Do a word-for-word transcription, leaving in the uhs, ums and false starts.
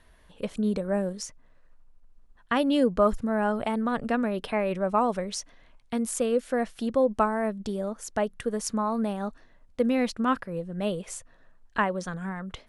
if need arose. I knew both Moreau and Montgomery carried revolvers, and save for a feeble bar of deal spiked with a small nail, the merest mockery of a mace, I was unarmed.